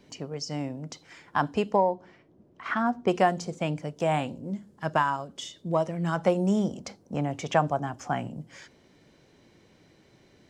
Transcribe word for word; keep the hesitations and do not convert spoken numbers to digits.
resumed, um, people have begun to think again about whether or not they need, you know, to jump on that plane.